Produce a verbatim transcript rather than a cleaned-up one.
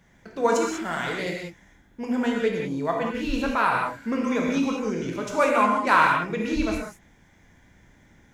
ตัวชิบหายเลยมึงทำไมมันเป็นอย่างนี้วะเป็นพี่ซะเปล่ามึงดูอย่างพี่คนอื่นดิเขาช่วยน้องทุกอย่างมึงเป็นพี่มา